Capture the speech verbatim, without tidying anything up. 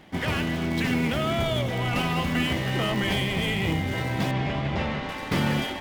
Got to know when I'll be coming.